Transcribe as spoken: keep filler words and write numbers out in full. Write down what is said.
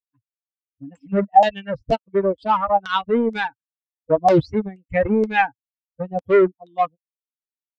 ونحن الآن نستقبل شهرا عظيما وموسما كريما، فنقول اللهم